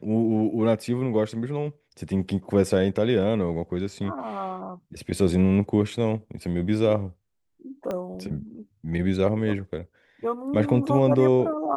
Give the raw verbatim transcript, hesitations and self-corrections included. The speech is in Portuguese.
O, o, o nativo não gosta mesmo, não. Você tem que conversar em italiano, alguma coisa assim. Ah, Esse pessoalzinho não, não curte, não. Isso é meio bizarro. Isso então, é meio bizarro mesmo, cara. eu não, Mas não quando tu voltaria pra mandou. lá,